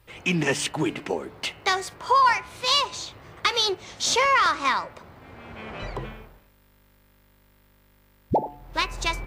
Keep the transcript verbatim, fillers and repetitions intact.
In the squid port. Those poor fish! I mean, sure I'll help. Let's just